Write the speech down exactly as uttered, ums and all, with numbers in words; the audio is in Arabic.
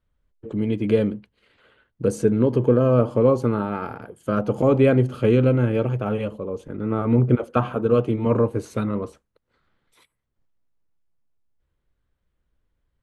كوميونيتي جامد. بس النقطة كلها خلاص، أنا في اعتقادي يعني، في تخيل أنا، هي راحت عليها خلاص يعني. أنا ممكن أفتحها دلوقتي مرة في السنة مثلا.